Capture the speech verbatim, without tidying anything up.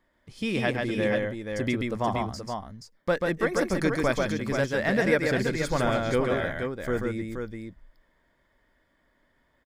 he, he had, to be, there had to be there to be, to be with the Vaughns. The Vaughns. But, but it brings it up a good question, question because at the end of the episode, you just want to go there for the for the